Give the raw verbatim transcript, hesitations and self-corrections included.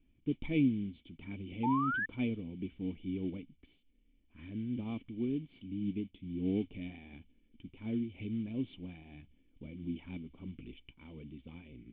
the pains to carry him to Cairo before he awakes, and afterwards leave it to your care to carry him elsewhere when we have accomplished our design.